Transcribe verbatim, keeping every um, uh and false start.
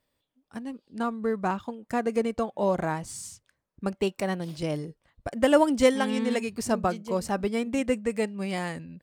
Ano number ba kung kada ganitong oras, mag-take ka na ng gel. Pa dalawang gel lang yung Hmm, nilagay ko sa bag ko. nagje-gel. Sabi niya, "Hindi, dagdagan mo 'yan."